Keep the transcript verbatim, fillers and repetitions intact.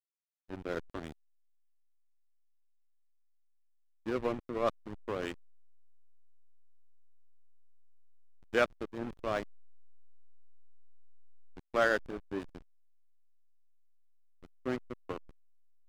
in their journey. Give unto us, we pray, depth of insight, clarity of vision, the strength of purpose,